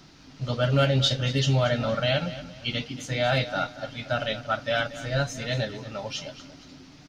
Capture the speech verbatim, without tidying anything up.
Gobernuaren sekretismoaren aurrean, irekitzea eta herritarren parte-hartzea ziren helburu nagusiak.